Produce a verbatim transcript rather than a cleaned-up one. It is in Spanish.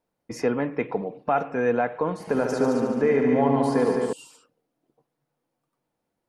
oficialmente como parte de la constelación de Monoceros.